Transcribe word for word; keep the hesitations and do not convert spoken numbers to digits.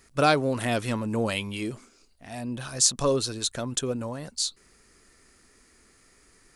But I won't have him annoying you, and I suppose it has come to annoyance.